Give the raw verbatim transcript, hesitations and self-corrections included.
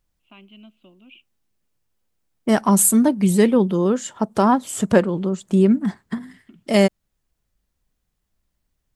Sence nasıl olur? E, aslında güzel olur, hatta süper olur diyeyim.